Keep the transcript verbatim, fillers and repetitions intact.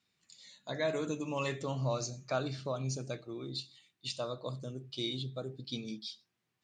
A garota do moletom rosa, Califórnia e Santa Cruz, estava cortando queijo para o piquenique.